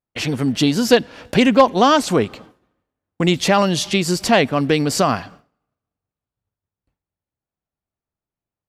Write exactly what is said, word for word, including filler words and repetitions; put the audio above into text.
from Jesus that Peter got last week when he challenged Jesus' take on being Messiah.